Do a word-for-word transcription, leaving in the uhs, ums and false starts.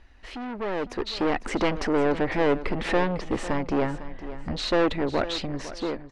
A few words which she accidentally overheard confirmed this idea, and showed her what she must do.